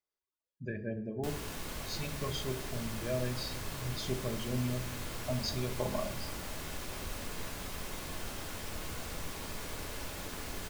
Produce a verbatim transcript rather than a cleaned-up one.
Desde el debut, cinco subunidades de Super Junior han sido formadas.